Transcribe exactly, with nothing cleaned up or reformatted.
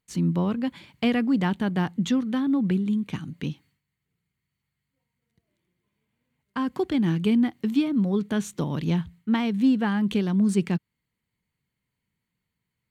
Schwarzenborg era guidata da Giordano Bellincampi. A Copenaghen vi è molta storia, ma è viva anche la musica